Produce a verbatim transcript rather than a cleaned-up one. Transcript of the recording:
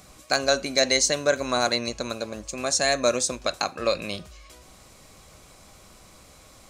tanggal tiga Desember kemarin nih teman-teman. Cuma saya baru sempat upload nih.